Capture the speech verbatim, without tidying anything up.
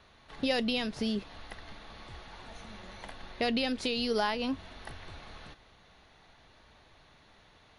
Yo, D M C. Yo, D M C, are you lagging?